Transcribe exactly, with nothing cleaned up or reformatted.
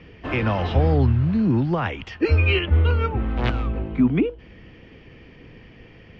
in a whole new light. You mean?